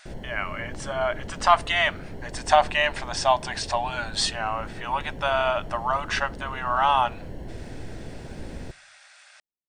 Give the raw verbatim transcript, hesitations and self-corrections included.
You know, it's a, it's a tough game. It's a tough game for the Celtics to lose. You know, if you look at the, the road trip that we were on,